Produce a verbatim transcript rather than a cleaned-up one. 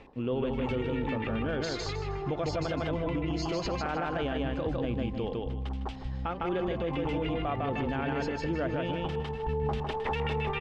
low and middle income earners. Bukas naman ang punong ministro sa talakayan kaugnay dito. Ang ulat na ito ay binuo ni Pablo Vinales at Ira Hain.